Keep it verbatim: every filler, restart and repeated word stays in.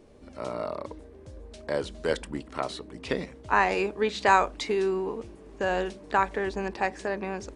uh, as best we possibly can. I reached out to the doctors and the techs that I knew